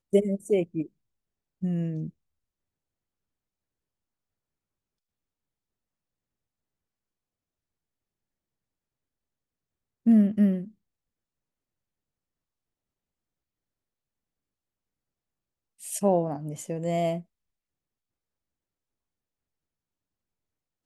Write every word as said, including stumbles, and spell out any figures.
全盛期。うん。うんうん。そうなんですよね。